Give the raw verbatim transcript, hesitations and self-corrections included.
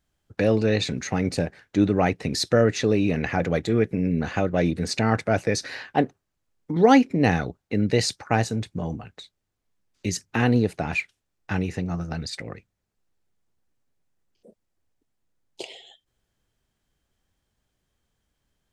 build it and trying to do the right thing spiritually, and how do I do it, and how do I even start about this? And right now, in this present moment, is any of that anything other than a story?